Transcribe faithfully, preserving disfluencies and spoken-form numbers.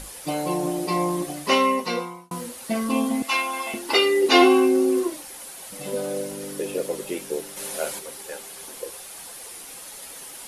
Finish up on the G chord. Uh,